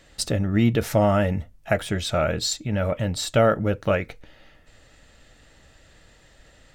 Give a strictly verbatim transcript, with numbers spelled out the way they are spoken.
and redefine exercise, you know, and start with like